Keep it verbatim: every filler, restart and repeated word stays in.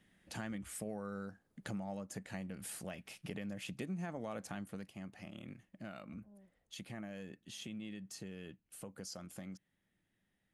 timing for Kamala to kind of like get in there. She didn't have a lot of time for the campaign. Um, mm. She kind of she needed to focus on things